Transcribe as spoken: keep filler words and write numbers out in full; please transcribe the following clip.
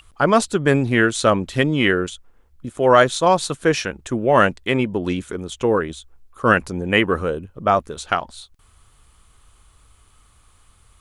I must have been here some ten years before I saw sufficient to warrant any belief in the stories current in the neighborhood about this house.